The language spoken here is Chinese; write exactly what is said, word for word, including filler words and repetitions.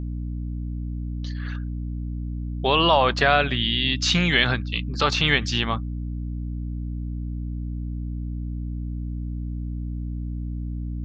我老家离清远很近，你知道清远鸡吗？